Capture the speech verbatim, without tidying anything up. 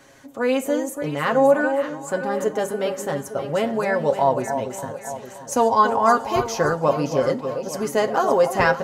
phrases in that order, sometimes it doesn't make sense, but when, where will always make sense. So on our picture, what we did was we said, oh, it's happening